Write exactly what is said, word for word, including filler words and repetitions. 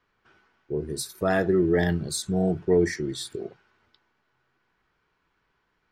For his father ran a small grocery store.